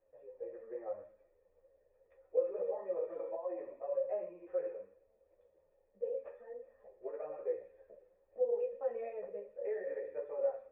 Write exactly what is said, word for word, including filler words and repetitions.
Thank you for being honest. What's the formula for the volume of any prism? Base times height. What about the base? Well, we define the area as the base first. Area of the base, that's what I was asking.